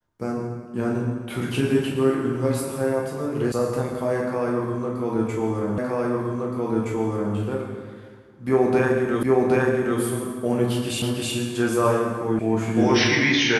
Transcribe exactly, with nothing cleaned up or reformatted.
Ben yani Türkiye'deki böyle üniversite hayatını re- zaten K Y K yurdunda kalıyor çoğu öğrenci. K Y K yurdunda kalıyor çoğu öğrenciler. Bir odaya giriyorsun, bir odaya giriyorsun. on iki kişi kişi cezai koğuş- koğuşu gibi. Boş gibi hiç şey.